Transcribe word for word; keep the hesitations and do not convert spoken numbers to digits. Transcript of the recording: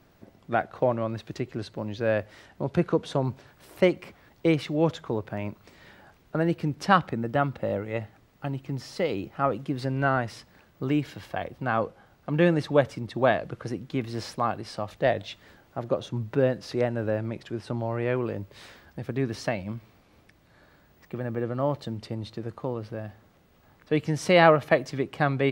that corner on this particular sponge there. And we'll pick up some thick-ish watercolour paint, and then you can tap in the damp area and you can see how it gives a nice leaf effect. Now, I'm doing this wet into wet because it gives a slightly soft edge. I've got some burnt sienna there mixed with some aureolin. If I do the same, it's giving a bit of an autumn tinge to the colours there. So you can see how effective it can be.